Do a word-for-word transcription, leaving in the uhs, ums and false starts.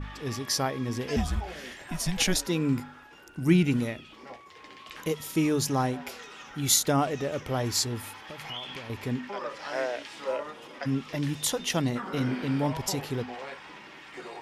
as exciting as it is. It's interesting reading it. It feels like you started at a place of, of heartbreak, and, and and you touch on it in, in one particular